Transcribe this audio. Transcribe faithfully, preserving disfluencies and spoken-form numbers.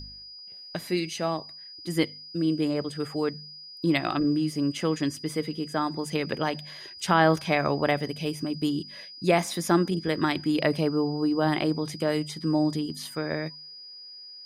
a food shop? Does it mean being able to afford, you know, I'm using children's specific examples here, but like childcare or whatever the case may be? Yes, for some people it might be, okay, well, we weren't able to go to the Maldives for